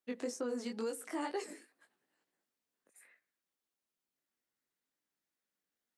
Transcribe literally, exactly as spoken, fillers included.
De pessoas de duas caras.